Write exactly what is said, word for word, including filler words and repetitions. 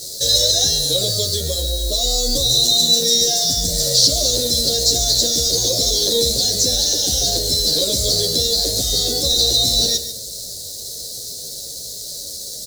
गणपति बप्पा मोरया, शोर मचा शोर मचा, गणपति बप्पा मोरया।